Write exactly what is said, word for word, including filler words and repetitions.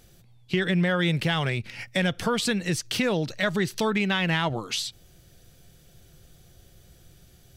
here in Marion County, and a person is killed every thirty-nine hours.